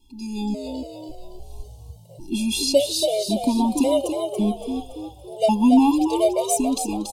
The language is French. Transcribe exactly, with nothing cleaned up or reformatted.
de, je cherche les commentaires, les remarques de la personne qui